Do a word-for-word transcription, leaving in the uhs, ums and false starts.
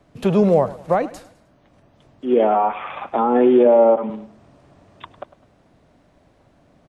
to do more, right? Yeah, I um,